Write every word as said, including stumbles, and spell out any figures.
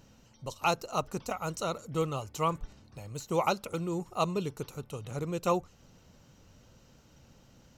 ብቕዓት ኣብ ክትዕ ኣንጻር ዶናልድ ትራምፕ ናይ ምስትውዓል ጥዕንኡ ኣብ ምልክት ሕቶ ድሕሪ ምእታው